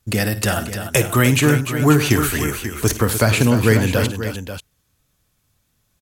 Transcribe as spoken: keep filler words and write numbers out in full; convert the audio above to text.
Get it done. At Grainger, we're here for you with professional grade industrial.